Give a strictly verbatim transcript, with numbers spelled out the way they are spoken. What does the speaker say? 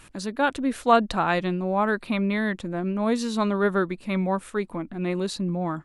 As it got to be flood tide and the water came nearer to them, noises on the river became more frequent, and they listened more.